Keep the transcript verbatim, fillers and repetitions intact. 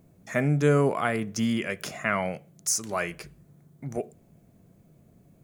Nintendo I D account, like...